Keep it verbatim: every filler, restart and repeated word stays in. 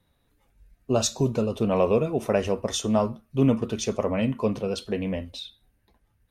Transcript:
L'escut de la tuneladora ofereix al personal d'una protecció permanent contra despreniments.